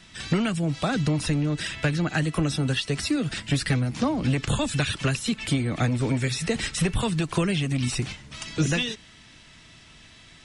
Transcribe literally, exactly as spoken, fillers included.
Nous n'avons pas d'enseignants. Par exemple, à l'École nationale d'architecture, jusqu'à maintenant, les profs d'art plastique qui, à niveau universitaire, c'est des profs de collège et de lycée.